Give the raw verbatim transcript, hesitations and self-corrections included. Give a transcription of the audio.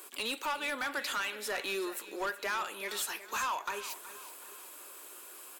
And you probably remember times that you've worked out and you're just like, wow, I